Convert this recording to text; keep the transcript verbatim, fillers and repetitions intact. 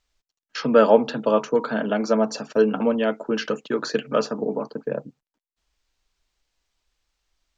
Schon bei Raumtemperatur kann ein langsamer Zerfall in Ammoniak, Kohlenstoffdioxid und Wasser beobachtet werden.